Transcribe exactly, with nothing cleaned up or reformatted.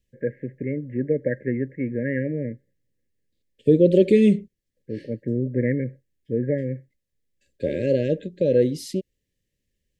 Até surpreendido, até acredito que ganhamos, mano. Foi contra quem? Foi contra o Grêmio, dois a um. Caraca, cara, aí sim.